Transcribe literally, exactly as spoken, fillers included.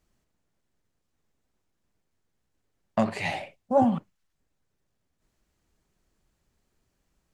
Ok. Oh,